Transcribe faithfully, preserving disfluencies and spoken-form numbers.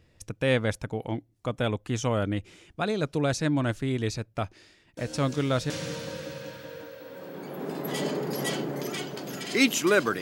T V:stä kun on katsellut kisoja, niin välillä tulee semmoinen fiilis, että, että se on kyllä se... Each Liberty